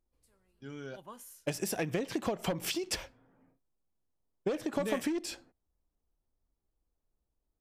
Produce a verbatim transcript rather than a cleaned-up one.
Oh, was? Es ist ein Weltrekord vom Feed. Weltrekord nee. vom Feed.